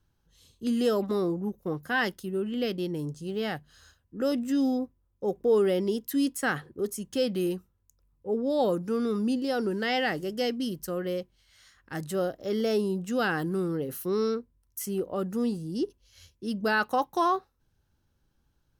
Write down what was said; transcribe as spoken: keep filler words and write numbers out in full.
ilé ọmọ òrukàn káàkiri orílẹ̀-èdè Nàìjíríà. Lójú òpó rẹ̀ ní Twitter ló ti kéde owó ọ̀ọ́dúnrún mílíọ̀nù náírà gẹ́gẹ́ bí ìtọrẹ àjọ ẹlẹ́yinjú àánú rẹ̀ fún ti ọdún yìí, ìgbà àkọ́kọ́